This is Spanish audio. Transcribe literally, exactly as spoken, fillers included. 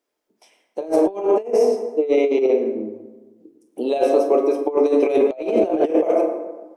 Transportes, eh, los transportes por dentro del país, la mayor parte